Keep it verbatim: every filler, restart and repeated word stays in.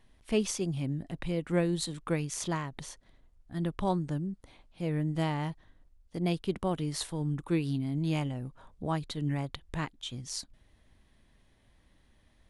Facing him appeared rows of grey slabs, and upon them, here and there, the naked bodies formed green and yellow, white and red patches.